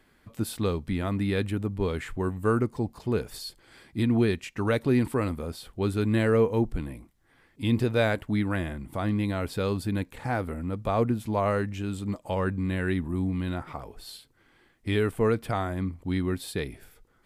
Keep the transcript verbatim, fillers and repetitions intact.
Up the slope beyond the edge of the bush were vertical cliffs, in which, directly in front of us, was a narrow opening. Into that we ran, finding ourselves in a cavern about as large as an ordinary room in a house. Here for a time we were safe.